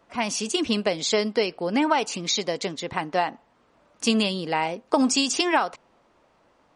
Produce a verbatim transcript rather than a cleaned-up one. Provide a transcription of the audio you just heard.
看习近平本身对国内外情势的政治判断。今年以来，共机侵扰